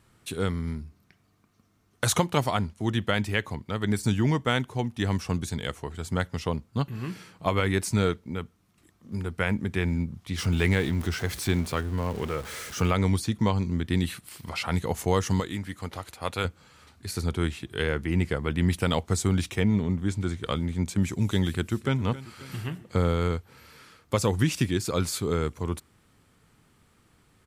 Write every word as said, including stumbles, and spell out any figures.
Ich, ähm, es kommt drauf an, wo die Band herkommt. Ne? Wenn jetzt eine junge Band kommt, die haben schon ein bisschen Ehrfurcht, das merkt man schon. Ne? Mhm. Aber jetzt eine, eine, eine Band, mit denen die schon länger im Geschäft sind, sage ich mal, oder schon lange Musik machen, mit denen ich wahrscheinlich auch vorher schon mal irgendwie Kontakt hatte, ist das natürlich eher weniger, weil die mich dann auch persönlich kennen und wissen, dass ich eigentlich ein ziemlich umgänglicher Typ bin. Ne? Mhm. Äh, was auch wichtig ist als äh, Produzent.